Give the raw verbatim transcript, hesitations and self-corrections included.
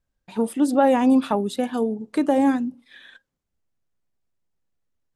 وفلوس بقى يعني محوشاها وكده يعني.